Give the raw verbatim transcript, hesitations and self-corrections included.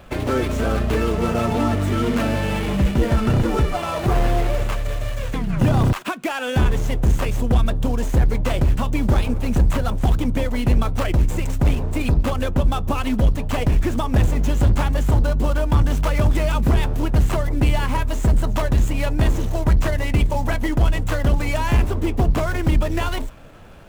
Breaks up, do what I want to, man. Yeah, I'ma do it my way. Yo, I got a lot of shit to say, so I'ma do this every day. I'll be writing things until I'm fucking buried in my grave. Six feet deep under, but my body won't decay, cause my messages are timeless, so they'll put them on display. Oh yeah, I rap with a certainty, I have a sense of urgency, a message for eternity, for everyone internally. I had some people burden me, but now they